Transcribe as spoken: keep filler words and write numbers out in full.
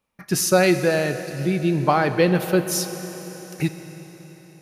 to say that leading by benefits